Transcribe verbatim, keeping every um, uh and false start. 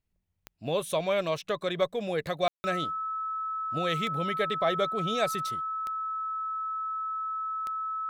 ମୋ ସମୟ ନଷ୍ଟ କରିବାକୁ ମୁଁ ଏଠାକୁ ଆସିନାହିଁ। ମୁଁ ଏହି ଭୂମିକାଟି ପାଇବାକୁ ହିଁ ଆସିଛି।